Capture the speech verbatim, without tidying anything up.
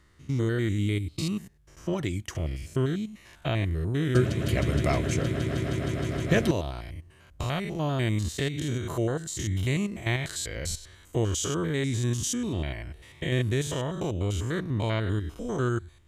February eighteenth, twenty twenty-three, I'm reared to Kevin Boucher. Headline: Pipeline says the courts to gain access for surveys in Siouxland, and this article was written by reporter